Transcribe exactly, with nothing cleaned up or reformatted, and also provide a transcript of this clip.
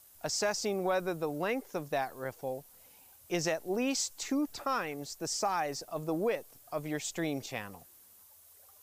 assessing whether the length of that riffle is at least two times the size of the width of your stream channel.